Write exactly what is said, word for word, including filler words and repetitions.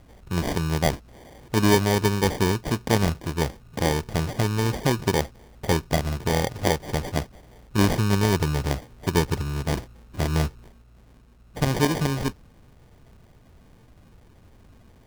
있습니다. 우리의 모든 것을 주께 맡기고 거룩한 삶을 살기를 결단하게 하옵소서. 예수님의 이름으로 기도드립니다. 아멘. 창세기 삼십